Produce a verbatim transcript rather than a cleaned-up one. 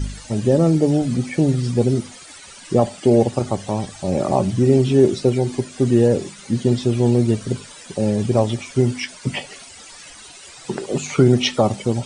Yani genelde bu bütün dizilerin yaptığı ortak hata. Yani abi birinci sezon tuttu diye ikinci sezonunu getirip e, birazcık suyunu çık suyunu çıkartıyorlar.